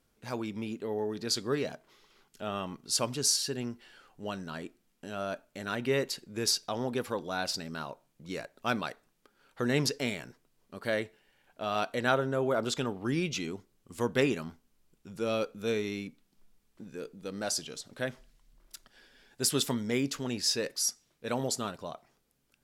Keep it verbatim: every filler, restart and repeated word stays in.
how we meet or where we disagree at. Um, so I'm just sitting one night, uh, and I get this, I won't give her last name out yet. I might. Her name's Ann, okay? Uh, and out of nowhere, I'm just going to read you verbatim the, the, the, the messages, okay? This was from May twenty-sixth at almost nine o'clock.